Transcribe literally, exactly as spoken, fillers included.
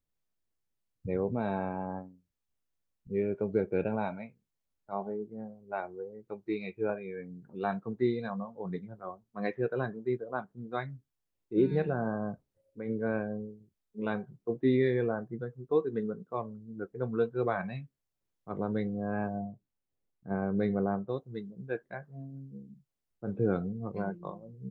Nếu mà như công việc tớ đang làm ấy, so với ờ, làm với công ty ngày xưa thì làm công ty nào nó ổn định hơn rồi. Mà ngày xưa tớ làm công ty tớ làm kinh doanh thì ít nhất là Ừ. mình ờ, làm công ty làm kinh doanh không tốt thì mình vẫn còn được cái đồng lương cơ bản ấy, hoặc là mình à, à, mình mà làm tốt thì mình cũng được các phần thưởng hoặc Ừ. là có